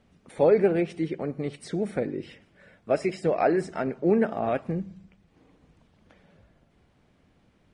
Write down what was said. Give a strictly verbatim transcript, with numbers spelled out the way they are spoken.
folgerichtig und nicht zufällig, was sich so alles an Unarten